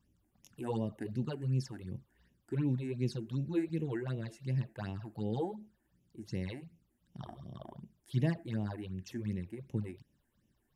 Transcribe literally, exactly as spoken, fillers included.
여호와 앞에 누가 능히 서리요? 그를 우리에게서 누구에게로 올라가시게 할까 하고 이제 어, 기럇 여아림 주민에게 보내기.